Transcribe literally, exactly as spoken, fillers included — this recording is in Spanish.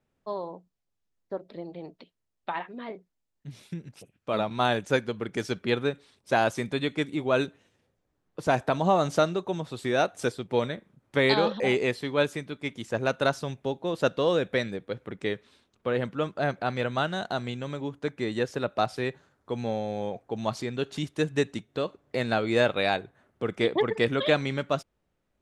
Oh, sorprendente. Para mal. Para mal, exacto, porque se pierde. O sea, siento yo que igual. O sea, estamos avanzando como sociedad, se supone, pero Ajá. eh, eso igual siento que quizás la atrasa un poco, o sea, todo depende, pues, porque, por ejemplo, a, a mi hermana, a mí no me gusta que ella se la pase como, como haciendo chistes de TikTok en la vida real, porque, porque es lo que a mí me pasa